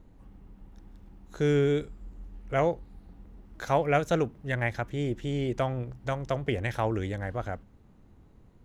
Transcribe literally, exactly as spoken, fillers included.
คือแล้วเขาแล้วสรุปยังไงครับพี่พี่ต้องต้องต้องเปลี่ยนให้เขาหรือยังไงป่ะครับ